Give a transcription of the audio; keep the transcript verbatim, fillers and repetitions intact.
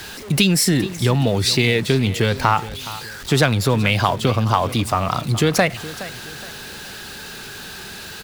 一定是有某些就是你觉得它就像你说的美好就很好的地方啊，你觉得在